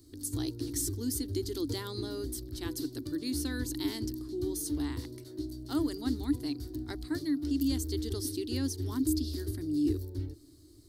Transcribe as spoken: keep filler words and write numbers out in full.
It's like exclusive digital downloads, chats with the producers, and cool swag. Oh, and one more thing. Our partner P B S Digital Studios wants to hear from you.